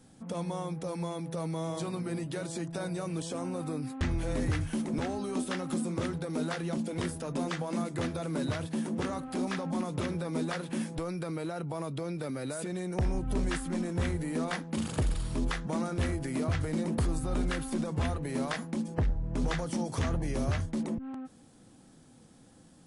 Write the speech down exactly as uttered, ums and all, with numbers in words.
Tamam tamam tamam canım, beni gerçekten yanlış anladın. Hey, ne oluyor sana kızım, öl demeler yaptın, instadan bana göndermeler, bıraktığımda bana dön demeler, dön demeler bana dön demeler. Senin unuttum ismini neydi ya, bana neydi ya, benim kızların hepsi de Barbie ya, baba çok harbi ya.